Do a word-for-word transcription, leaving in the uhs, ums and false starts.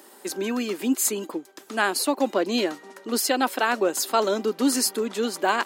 dois mil e vinte e cinco. Na sua companhia, Luciana Fraguas, falando dos estúdios da